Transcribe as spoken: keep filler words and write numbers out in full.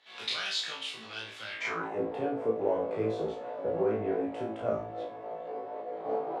The glass comes from the manufacturer in ten-foot-long cases that weigh nearly two tons.